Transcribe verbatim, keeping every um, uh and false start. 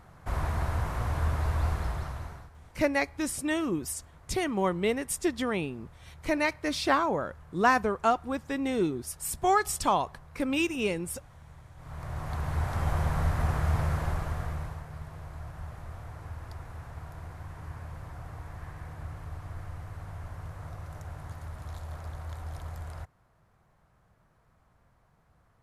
Connect the snooze, ten more minutes to dream. Connect the shower, lather up with the news, sports talk, comedians.